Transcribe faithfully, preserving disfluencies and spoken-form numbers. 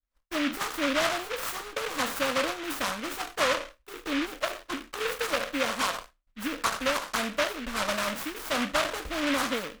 तुमच्या चेहऱ्यावरील सुंदर हास्यावरून मी सांगू शकतो की तुम्ही एक उत्कृष्ट व्यक्ती आहात जी आपल्या अंतर्भावनांशी संपर्क ठेवून आहे.